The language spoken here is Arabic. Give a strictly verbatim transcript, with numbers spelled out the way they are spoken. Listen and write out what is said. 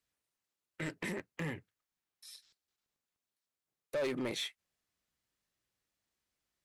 طيب ماشي.